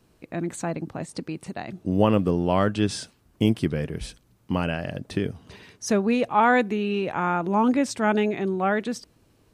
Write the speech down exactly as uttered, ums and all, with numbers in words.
an exciting place to be today. One of the largest incubators, might I add, too. So we are the uh, longest running and largest